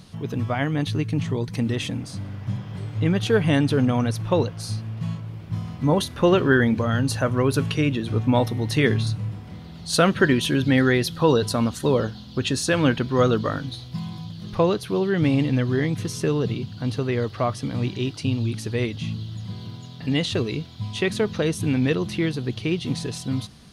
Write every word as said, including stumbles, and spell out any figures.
with environmentally controlled conditions. Immature hens are known as pullets. Most pullet rearing barns have rows of cages with multiple tiers. Some producers may raise pullets on the floor, which is similar to broiler barns. Pullets will remain in the rearing facility until they are approximately eighteen weeks of age. Initially, chicks are placed in the middle tiers of the caging systems